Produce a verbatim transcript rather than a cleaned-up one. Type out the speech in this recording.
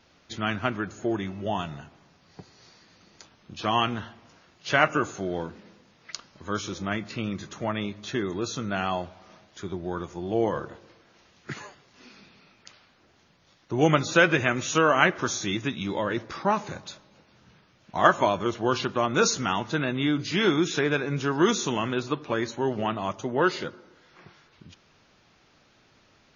nine forty-one. John chapter four, verses nineteen to twenty-two. Listen now to the word of the Lord. The woman said to him, "Sir, I perceive that you are a prophet. Our fathers worshipped on this mountain, and you Jews say that in Jerusalem is the place where one ought to worship."